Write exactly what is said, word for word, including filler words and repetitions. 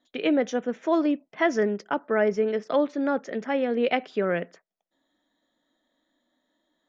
The image of a fully peasant uprising is also not entirely accurate.